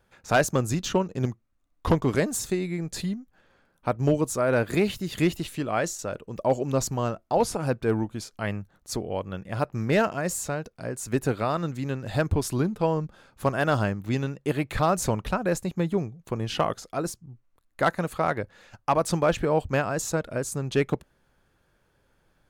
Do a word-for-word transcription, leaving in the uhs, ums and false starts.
Das heißt, man sieht schon, in einem konkurrenzfähigen Team hat Moritz Seider richtig, richtig viel Eiszeit. Und auch um das mal außerhalb der Rookies einzuordnen. Er hat mehr Eiszeit als Veteranen wie einen Hampus Lindholm von Anaheim, wie einen Erik Karlsson. Klar, der ist nicht mehr jung von den Sharks, alles gar keine Frage. Aber zum Beispiel auch mehr Eiszeit als einen Jacob